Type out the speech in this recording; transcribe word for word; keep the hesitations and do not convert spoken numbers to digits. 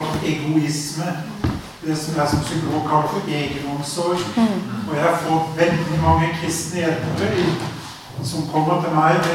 egoisme, det som er som psykolog kaller for egenomsorg. Og jeg får veldig mange kristne hjelpere som kommer til meg